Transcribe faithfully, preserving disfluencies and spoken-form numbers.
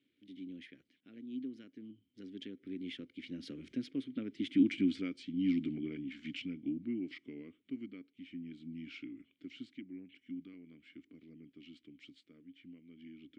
w dziedzinie oświaty, ale nie idą za tym zazwyczaj odpowiednie środki finansowe. W ten sposób nawet jeśli uczniów z racji niżu demograficznego ubyło w szkołach, to wydatki się nie zmniejszyły. Te wszystkie bolączki udało nam się parlamentarzystom przedstawić i mam nadzieję, że